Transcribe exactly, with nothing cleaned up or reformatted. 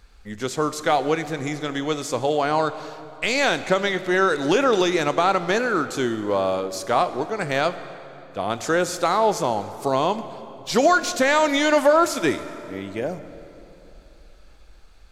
You just heard Scott Whittington. He's going to be with us the whole hour. And coming up here literally in about a minute or two, uh, Scott, we're going to have Dontrez Styles on from Georgetown University. There you go.